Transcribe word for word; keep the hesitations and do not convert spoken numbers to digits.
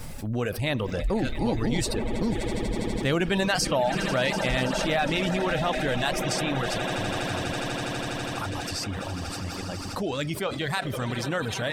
would have handled it. Ooh, ooh, we're used to. Ooh. They would have been in that stall, right? And she, yeah, maybe he would have helped her, and that's the scene where it's like, I'm about to see her almost naked. Like, cool. Like you feel you're happy for him, but he's nervous, right?